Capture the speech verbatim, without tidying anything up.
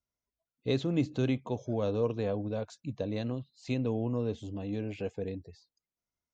Es un histórico jugador de Audax Italiano, siendo uno de sus mayores referentes.